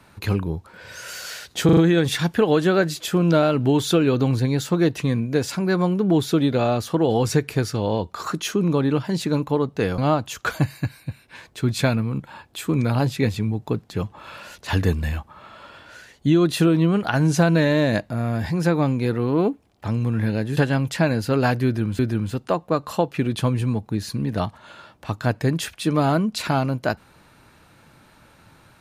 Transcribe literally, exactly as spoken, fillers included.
결국. 조희연 씨, 하필 어제같이 추운 날 못쏠 여동생이 소개팅했는데 상대방도 못쏠이라 서로 어색해서 그 추운 거리를 한 시간 걸었대요. 아, 축하해. 좋지 않으면 추운 날 한 시간씩 못 걷죠. 잘 됐네요. 이오칠오님은 안산에 어, 행사관계로 방문을 해가지고 자장차 안에서 라디오 들으면서, 들으면서 떡과 커피로 점심 먹고 있습니다. 바깥엔 춥지만 차 안은 따뜻.